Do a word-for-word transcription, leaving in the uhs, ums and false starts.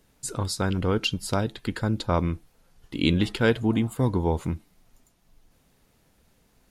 aus seiner deutschen Zeit gekannt haben, die Ähnlichkeit wurde ihm vorgeworfen.